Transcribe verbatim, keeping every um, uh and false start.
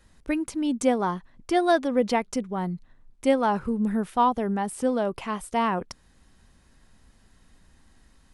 Bring to me Dilla, Dilla the rejected one, Dilla whom her father Masilo cast out.